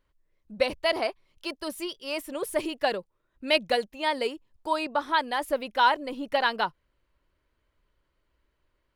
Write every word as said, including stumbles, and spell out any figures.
ਬਿਹਤਰ ਹੈ ਕੀ ਤੁਸੀਂ ਇਸ ਨੂੰ ਸਹੀ ਕਰੋ। ਮੈਂ ਗ਼ਲਤੀਆਂ ਲਈ ਕੋਈ ਬਹਾਨਾ ਸਵੀਕਾਰ ਨਹੀਂ ਕਰਾਂਗਾ।